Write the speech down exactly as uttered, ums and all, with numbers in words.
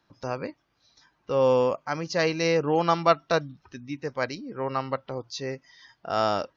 করতে হবে। তো আমি চাইলে রো নাম্বারটা দিতে পারি। রো নাম্বারটা হচ্ছে